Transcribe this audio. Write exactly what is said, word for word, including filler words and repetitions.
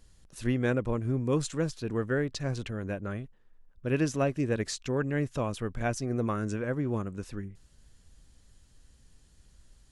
The three men upon whom most rested were very taciturn that night, but it is likely that extraordinary thoughts were passing in the minds of every one of the three.